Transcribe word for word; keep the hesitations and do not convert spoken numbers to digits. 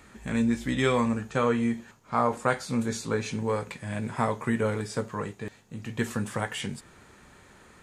And in this video I'm going to tell you how fractional distillation work and how crude oil is separated into different fractions.